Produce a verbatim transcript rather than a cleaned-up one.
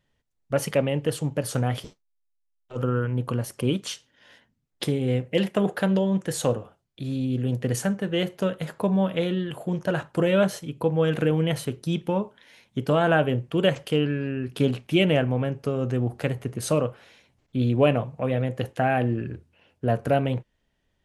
Básicamente es un personaje por Nicolas Cage que él está buscando un tesoro. Y lo interesante de esto es cómo él junta las pruebas y cómo él reúne a su equipo y todas las aventuras que él, que él tiene al momento de buscar este tesoro. Y bueno, obviamente está el- la trama